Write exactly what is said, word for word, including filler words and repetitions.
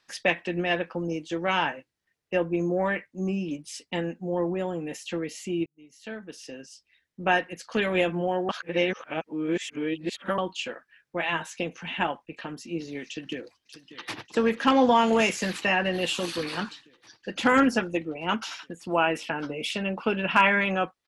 unexpected medical needs arrive, there'll be more needs and more willingness to receive these services. But it's clear we have more culture where asking for help becomes easier to do. So we've come a long way since that initial grant. The terms of the grant, this WISE Foundation, included hiring a